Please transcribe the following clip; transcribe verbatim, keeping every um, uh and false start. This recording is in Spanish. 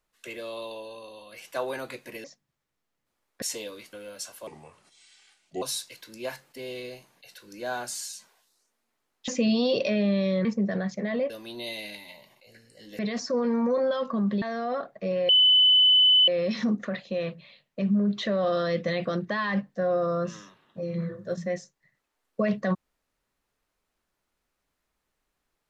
pero está bueno que deseo, ¿viste? Lo veo de esa forma. ¿Vos estudiaste, estudiás? Sí, en eh, internacionales. Domine el, el... Pero es un mundo complicado eh, eh, porque es mucho de tener contactos, mm. eh, entonces cuesta un